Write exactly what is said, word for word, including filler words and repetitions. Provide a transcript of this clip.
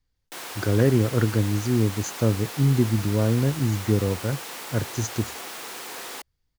Galeria organizuje wystawy indywidualne i zbiorowe artystów